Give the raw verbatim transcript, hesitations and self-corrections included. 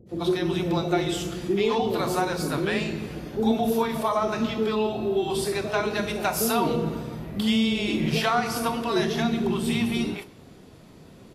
Nós queremos implantar isso em outras áreas também, como foi falado aqui pelo secretário de Habitação, que já estão planejando, inclusive,